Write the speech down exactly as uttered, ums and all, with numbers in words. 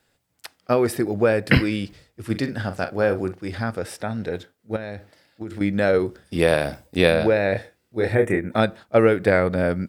I always think, well, where do we, if we didn't have that, where would we have a standard? Where would we know yeah, yeah. where we're heading? I, I wrote down um,